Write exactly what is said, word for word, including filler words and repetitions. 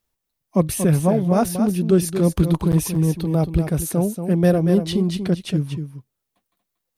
Observar o máximo de dois campos do conhecimento na aplicação é meramente indicativo.